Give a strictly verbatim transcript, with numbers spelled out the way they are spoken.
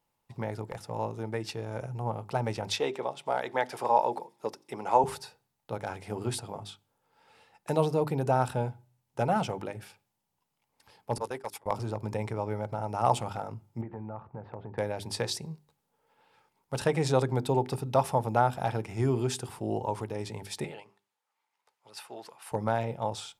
Ik merkte ook echt wel dat het een beetje, nog een klein beetje aan het shaken was. Maar ik merkte vooral ook dat in mijn hoofd dat ik eigenlijk heel rustig was. En dat het ook in de dagen daarna zo bleef. Want wat ik had verwacht is dat mijn denken wel weer met me aan de haal zou gaan. Midden in de nacht, net zoals in tweeduizend zestien. Maar het gekke is dat ik me tot op de dag van vandaag eigenlijk heel rustig voel over deze investering. Want het voelt voor mij als